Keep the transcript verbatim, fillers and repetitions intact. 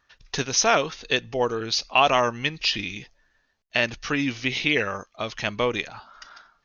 To the south, it borders Adar Minchi and Pre Vihir of Cambodia.